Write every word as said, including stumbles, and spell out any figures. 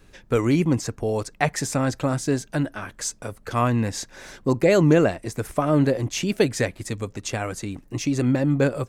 bereavement support, exercise classes and acts of kindness. Well, Gail Miller is the founder and chief executive of the charity, and she's a member of